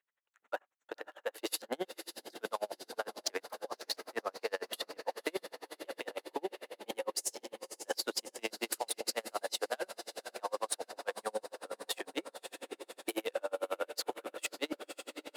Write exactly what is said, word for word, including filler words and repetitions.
bah, peut-être elle a fait fini, parce que dans son album il y avait trois sociétés dans lesquelles elle a pu se déporter. Il y a Perenco, il y a aussi la société Défense Conseil International, et en revanche son compagnon, euh, M. B. Et euh, il se trouve que M. B